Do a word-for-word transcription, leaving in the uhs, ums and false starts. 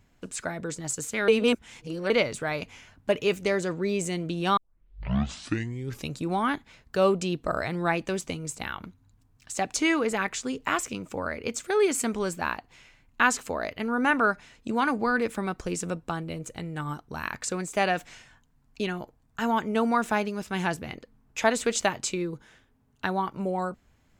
subscribers necessarily. It is, right? But if there's a reason beyond the thing you think you want, go deeper and write those things down. Step two is actually asking for it. It's really as simple as that. Ask for it. And remember, you want to word it from a place of abundance and not lack. So instead of, you know, I want no more fighting with my husband, try to switch that to, I want more